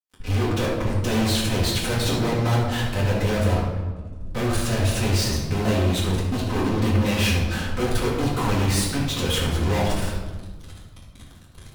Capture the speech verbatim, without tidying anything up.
He looked up with dazed face, first at one man, then at the other. Both their faces blazed with equal indignation. Both were equally speechless with wrath.